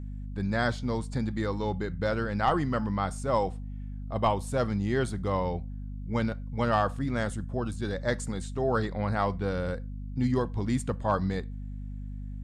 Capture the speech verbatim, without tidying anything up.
The nationals tend to be a little bit better. And I remember myself about seven years ago when one of our freelance reporters did an excellent story on how the New York Police Department